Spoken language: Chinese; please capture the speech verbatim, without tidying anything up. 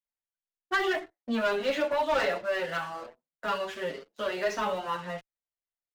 但是你们平时工作也会然后办公室做一个项目吗？还是